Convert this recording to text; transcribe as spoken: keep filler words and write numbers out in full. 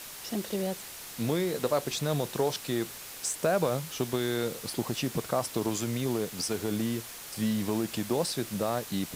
Всім привіт. Ми давай почнемо трошки з тебе, щоб слухачі подкасту розуміли взагалі твій великий досвід, да, і